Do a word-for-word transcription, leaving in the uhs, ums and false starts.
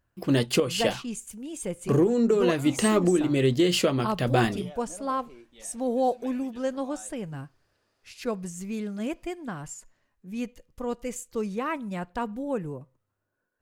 kunachosha. Rundo la vitabu limerejeshwa maktabani. А потім послав свого улюбленого сина, щоб звільнити нас від протистояння та болю.